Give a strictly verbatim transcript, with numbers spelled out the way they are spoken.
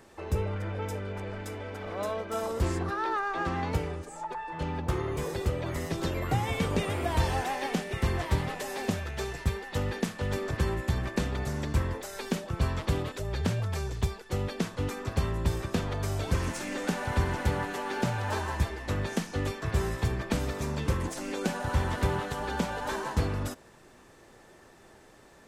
All those eyes, baby, back.